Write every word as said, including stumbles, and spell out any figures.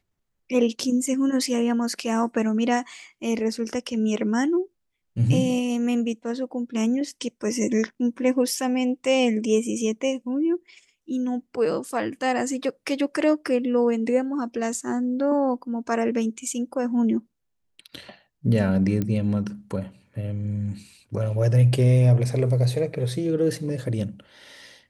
El quince de junio sí habíamos quedado, pero mira, eh, resulta que mi hermano Ujú. eh, me invitó a su cumpleaños, que pues él cumple justamente el diecisiete de junio y no puedo faltar, así yo que yo creo que lo vendríamos aplazando como para el veinticinco de junio. Ya, diez días más después. Em, bueno, voy a tener que aplazar las vacaciones, pero sí, yo creo que sí me dejarían.